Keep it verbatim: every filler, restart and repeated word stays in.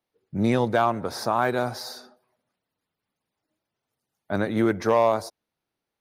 kneel down beside us, and that you would draw us